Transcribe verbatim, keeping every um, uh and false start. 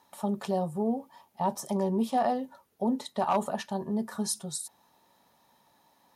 von Clairvaux, Erzengel Michael und der auferstandene Christus.